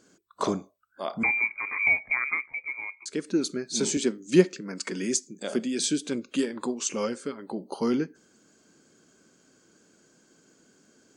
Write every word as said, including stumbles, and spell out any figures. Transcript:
kun. Nej. Beskæftiges med, så mm. synes jeg virkelig, man skal læse den, ja. Fordi jeg synes, den giver en god sløjfe og en god krølle.